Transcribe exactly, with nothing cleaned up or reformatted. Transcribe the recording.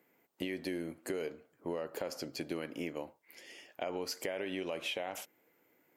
You do good, who are accustomed to doing evil. I will scatter you like chaff